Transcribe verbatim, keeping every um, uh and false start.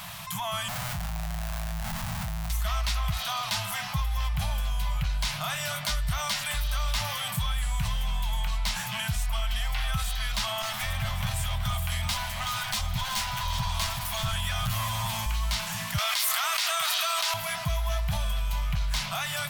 твой. В картах Таро выпала боль, а я как капли второй твою роль. Не спалил я сперва, верю во все капли, но про любовь твоя роль. Как в картах Таро выпала боль, а я